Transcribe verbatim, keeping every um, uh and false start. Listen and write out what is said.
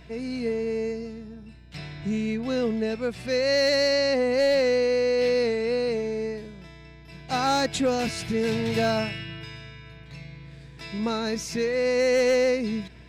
He will never fail. I trust in God, my Savior.